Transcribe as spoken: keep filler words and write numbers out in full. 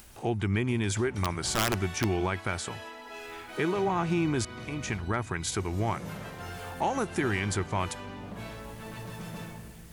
Old Dominion is written on the side of the jewel-like vessel. Elohim is an ancient reference to the One. All Ethereans are thought